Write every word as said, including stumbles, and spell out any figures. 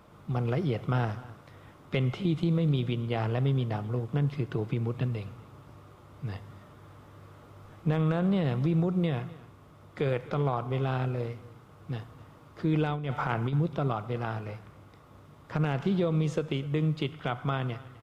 มันละเอียดมากเป็นที่ที่ไม่มีวิญญาณและไม่มีนามรูปนั่นคือตัววิมุตตินั่นเองนะดังนั้นเนี่ยวิมุตติเนี่ยเกิดตลอดเวลาเลยนะคือเราเนี่ยผ่านวิมุตติตลอดเวลาเลยขณะที่โยมมีสติดึงจิตกลับมาเนี่ย